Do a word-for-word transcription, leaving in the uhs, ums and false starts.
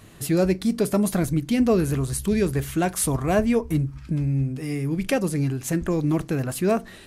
Ciudad de Quito. Estamos transmitiendo desde los estudios de Flaxo Radio en, eh, ubicados en el centro norte de la ciudad.